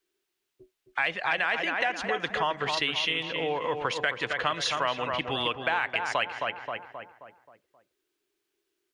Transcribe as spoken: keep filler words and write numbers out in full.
I, and I think that's where the conversation or, or perspective comes from when people look back. It's like, like, like, like, like, like